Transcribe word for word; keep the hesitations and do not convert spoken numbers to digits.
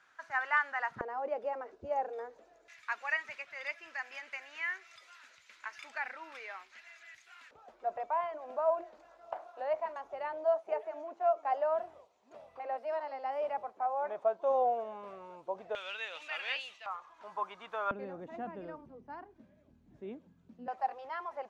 Se ablanda, la zanahoria queda más tierna. Acuérdense que este dressing también tenía azúcar rubio. Lo preparan en un bowl, lo dejan macerando. Si hace mucho calor, me lo llevan a la heladera, por favor. Me faltó un poquito de verdeo, un ¿sabes? Verdeíto. Un poquitito de verdeo. Que ya te lo vamos a usar. Sí. Lo terminamos el